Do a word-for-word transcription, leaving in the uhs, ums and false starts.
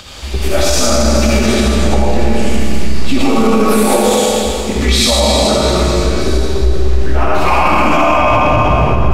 La sainte qui redonne force et puissance.